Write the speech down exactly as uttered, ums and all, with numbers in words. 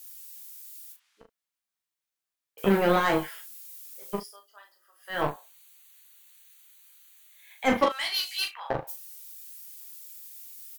in your life that you're still trying to fulfill. And for many people,